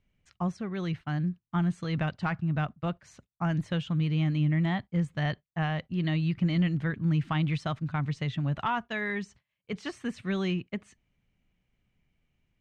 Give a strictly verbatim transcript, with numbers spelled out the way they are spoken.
It's also really fun, honestly, about talking about books on social media and the internet is that, uh, you know, you can inadvertently find yourself in conversation with authors. It's just this really, it's,